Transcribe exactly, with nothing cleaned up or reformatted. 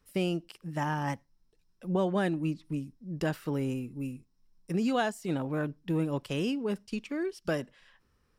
think that, well, one, we we definitely, we in the U S, you know, we're doing okay with teachers, but